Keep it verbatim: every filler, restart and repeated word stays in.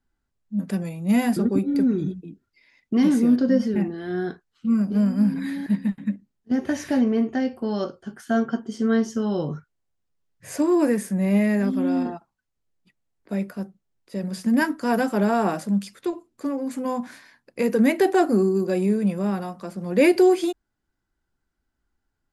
のためにね、そこ行ってもいいね、ですよ本当ですよね。ね。うんうえんうん。ー、ね、確かに明太子たくさん買ってしまいそう。そうですね。だから、ね、いっぱい買っちゃいますね。なんか、だから、その聞くと、その、その、えっと、明太パークが言うには、なんかその冷凍品